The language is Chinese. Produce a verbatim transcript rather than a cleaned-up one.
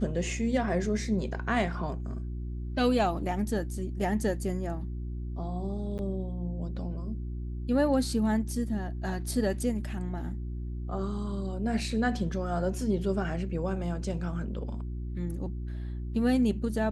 纯的需要，还是说是你的爱好呢？都有，两者之两者兼有。哦，我懂了。因为我喜欢吃的呃吃的健康嘛。哦，那是那挺重要的，自己做饭还是比外面要健康很多。嗯，我因为你不知道